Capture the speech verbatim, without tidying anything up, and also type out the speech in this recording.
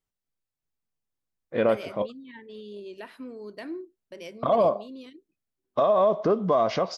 ايه رايك في بني الحوار؟ ادمين يعني لحم ودم، بني ادمين بني اه ادمين يعني. اه اه بتطبع شخص